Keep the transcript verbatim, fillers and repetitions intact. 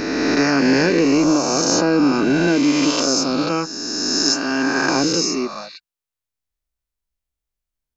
Der gelegene Ortsteil Marina di Pietrasanta ist ein bekanntes Seebad.